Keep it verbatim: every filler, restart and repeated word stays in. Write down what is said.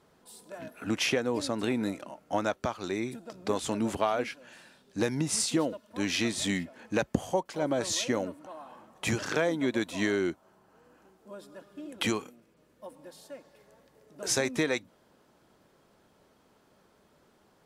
Luciano Sandrini en a parlé dans son ouvrage « La mission de Jésus, la proclamation du règne de Dieu, du, ça a été la